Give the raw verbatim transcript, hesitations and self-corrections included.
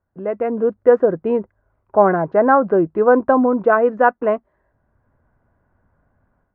ते नृत्य सर्तींत कोणाचें नांव जैतिवंत म्हूण जाहीर जातलें